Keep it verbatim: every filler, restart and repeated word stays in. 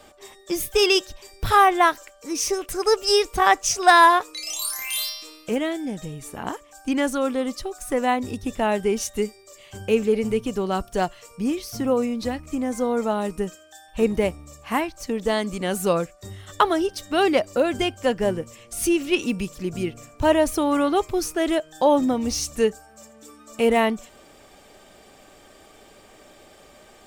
Üstelik parlak, ışıltılı bir taçla. Eren'le Beyza, dinozorları çok seven iki kardeşti. Evlerindeki dolapta bir sürü oyuncak dinozor vardı. Hem de her türden dinozor. Ama hiç böyle ördek gagalı, sivri ibikli bir Parasaurolopusları olmamıştı. Eren